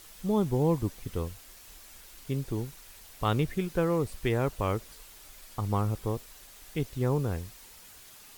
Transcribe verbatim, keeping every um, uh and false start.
মই বৰ দুঃখিত, কিন্তু পানী ফিল্টাৰৰ স্পেয়াৰ পাৰ্টছ আমাৰ হাতত এতিয়াও নাই।